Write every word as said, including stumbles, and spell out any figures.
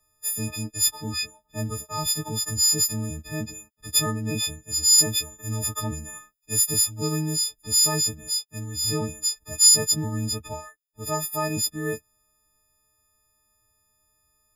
Thinking is crucial, and with obstacles consistently impending, determination is essential in overcoming them. It's this willingness, decisiveness, and resilience that sets Marines apart. Without fighting spirit,